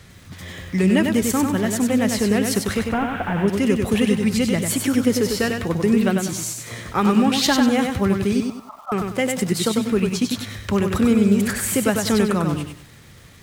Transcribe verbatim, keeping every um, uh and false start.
Le neuf décembre, l'Assemblée nationale se prépare à voter le projet de budget de la sécurité sociale pour deux mille vingt-six. Un moment charnière pour le pays, un test de survie politique pour le Premier ministre Sébastien Lecornu.